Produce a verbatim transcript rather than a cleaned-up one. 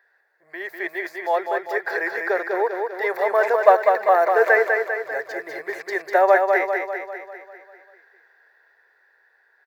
मी Phoenix mall मध्ये खरेदी करतो तेव्हा माझं पाकीट मारलं जाईल याची नेहमीच चिंता वाटते.